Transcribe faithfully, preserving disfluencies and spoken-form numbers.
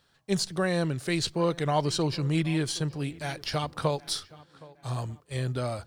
Instagram and Facebook and all the social media, simply at Chop Cult. Um, and uh,